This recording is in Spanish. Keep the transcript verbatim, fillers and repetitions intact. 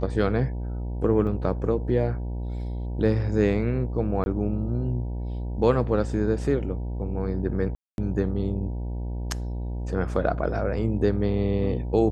ocasiones por voluntad propia les den como algún bono, por así decirlo, como indemn, indemn, se me fue la palabra, indemn, oh,